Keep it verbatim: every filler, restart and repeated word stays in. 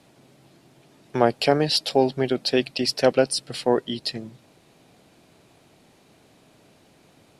My chemist told me to take these tablets before eating.